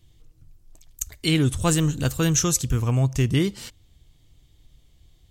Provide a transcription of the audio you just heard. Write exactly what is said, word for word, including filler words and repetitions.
Et le troisième, la troisième chose qui peut vraiment t'aider,